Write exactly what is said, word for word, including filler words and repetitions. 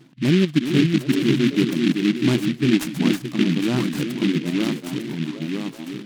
Many of the cases that they were given might have been expressed under the last